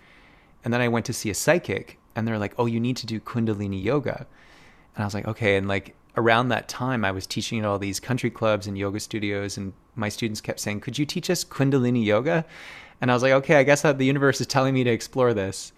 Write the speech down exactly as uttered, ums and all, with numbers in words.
And then I went to see a psychic, and they're like, oh, you need to do Kundalini yoga. And I was like, okay. And like around that time, I was teaching at all these country clubs and yoga studios, and my students kept saying, could you teach us Kundalini yoga? And I was like, okay, I guess the universe is telling me to explore this.